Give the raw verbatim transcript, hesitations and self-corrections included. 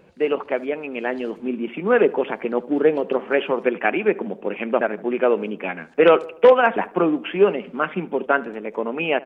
de los que habían en el año dos mil diecinueve, cosa que no ocurre en otros resorts del Caribe, como por ejemplo la República Dominicana. Pero todas las producciones más importantes de la economía